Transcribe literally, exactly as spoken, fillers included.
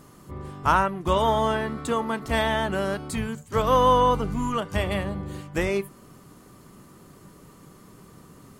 I'm going to Montana to throw the hula hand. They